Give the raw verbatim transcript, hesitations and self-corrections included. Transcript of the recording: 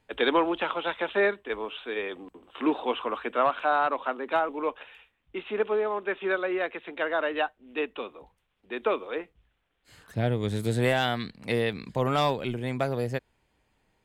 tenemos muchas cosas que hacer, tenemos eh, flujos con los que trabajar, hojas de cálculo, y si le podíamos decir a la I A que se encargara ella de todo, de todo, ¿eh? Claro, pues esto sería, eh, por un lado, el primer impacto puede ser